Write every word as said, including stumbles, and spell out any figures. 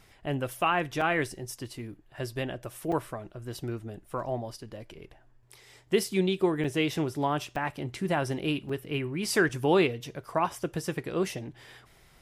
And the Five Gyres Institute has been at the forefront of this movement for almost a decade. This unique organization was launched back in two thousand eight with a research voyage across the Pacific Ocean,